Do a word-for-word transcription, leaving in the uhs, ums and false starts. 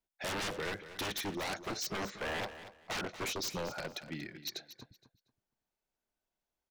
However, due to lack of snowfall, artificial snow had to be used.